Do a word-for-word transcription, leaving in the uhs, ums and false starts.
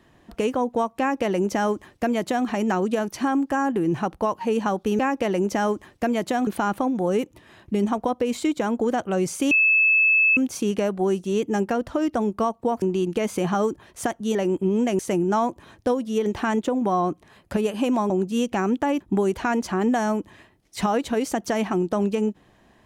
幾個國家嘅領袖今日將喺紐約參加聯合國氣候變化嘅領袖今日將化峰會。聯合國秘書長古特雷斯今次嘅會議能夠推動各國年嘅時候實現二零五零承諾到二碳中和。佢亦希望同意減低煤炭產量，採取實際行動應。